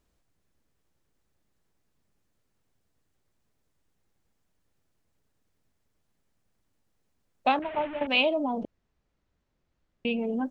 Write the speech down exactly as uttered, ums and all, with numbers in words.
Có, nó có giá vé đúng không? Riêng nó